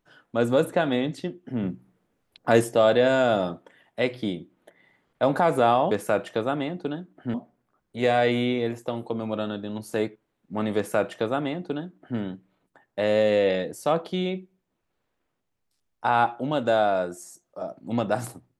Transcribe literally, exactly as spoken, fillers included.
Mas basicamente, a história é que é um casal, aniversário de casamento, né? E aí eles estão comemorando ali, não sei, um aniversário de casamento, né? É, só que a, uma das. a- Uma das.